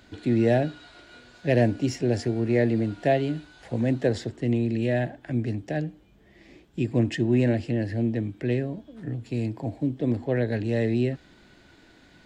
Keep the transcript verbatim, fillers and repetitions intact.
La actividad garantiza la seguridad alimentaria, fomenta la sostenibilidad ambiental y contribuye a la generación de empleo, lo que en conjunto mejora la calidad de vida